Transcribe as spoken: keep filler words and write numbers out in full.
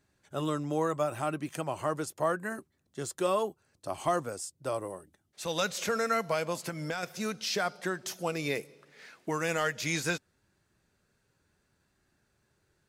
And learn more about how to become a Harvest partner? Just go to harvest dot org. So let's turn in our Bibles to Matthew chapter twenty-eight. We're in our Jesus